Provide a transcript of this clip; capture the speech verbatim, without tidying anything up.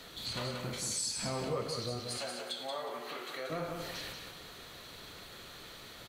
So that's how it works, as I understand it. Tomorrow we'll put it together.